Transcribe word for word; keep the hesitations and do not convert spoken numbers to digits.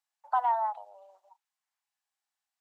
paladar de ella.